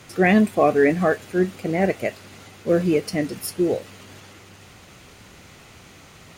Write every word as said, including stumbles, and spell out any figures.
his grandfather in Hartford, Connecticut, where he attended school.